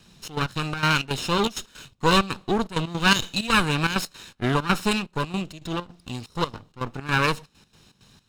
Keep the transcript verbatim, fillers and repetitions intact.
su agenda de shows con Urtemuga y además lo hacen con un título en juego. Por primera vez